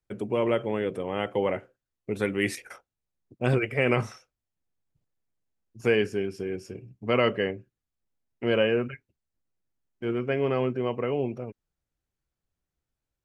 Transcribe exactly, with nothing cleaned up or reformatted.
que tú puedes hablar con ellos, te van a cobrar por servicio. Así que no. Sí, sí, sí, sí. Pero ok. Mira, yo te, yo te tengo una última pregunta.